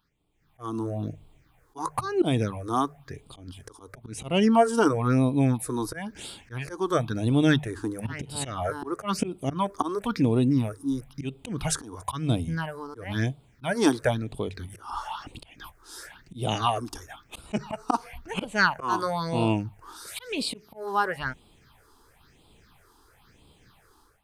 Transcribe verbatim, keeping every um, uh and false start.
あの、わかんないだろうなって感じ。だから特にサラリーマン時代の俺の、そのね、やりたいことなんて何もないというふうに思っててさ、俺からすると、あの、あの時の俺には言っても確かにわかんないよね。なるほどね。何やりたいのとか言うと、いやー、みたいな。いやー、みたいな。なんかさ、あのー、趣味趣向はあるじゃん。